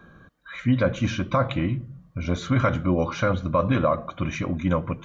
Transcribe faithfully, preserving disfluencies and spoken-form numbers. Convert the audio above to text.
Chwila ciszy takiej, że słychać było chrzęst badyla, który się uginał pod